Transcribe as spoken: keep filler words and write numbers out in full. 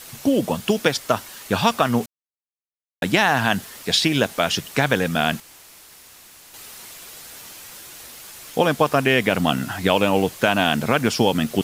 kuukon tupesta ja hakannut jäähän ja sillä päässyt kävelemään. Olen Pata Degerman ja olen ollut tänään Radio Suomen